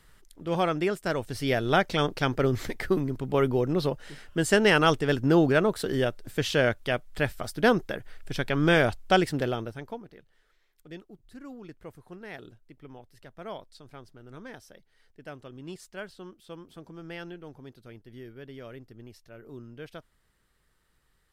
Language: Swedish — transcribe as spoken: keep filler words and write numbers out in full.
Då har han dels det här officiella, klampar runt med kungen på Borggården och så. Men sen är han alltid väldigt noggrann också i att försöka träffa studenter. Försöka möta liksom det landet han kommer till. Och det är en otroligt professionell diplomatisk apparat som fransmännen har med sig. Det är ett antal ministrar som, som, som kommer med nu. De kommer inte ta intervjuer, det gör inte ministrar under stat-